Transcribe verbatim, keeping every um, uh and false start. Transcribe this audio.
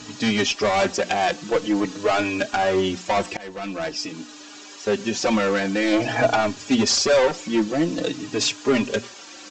do your strides at what you would run a five K run race in. So just somewhere around there. Um, for yourself, you ran the sprint at